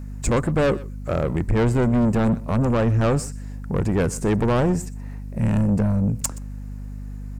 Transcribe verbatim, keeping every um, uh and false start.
talk about uh, repairs that are being done on the lighthouse or to get it stabilized, and um,